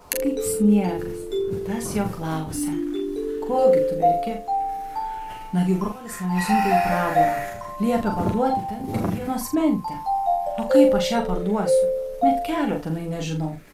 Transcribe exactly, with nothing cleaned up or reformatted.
kaip sniegas. Tas jo klausia, kogi tu verki? Nagi brolis mane siuntė į pragarą, liepia parduoti ten kiekvienos mentę. O kaip aš ją parduosiu? Net kelio tenai nežinau.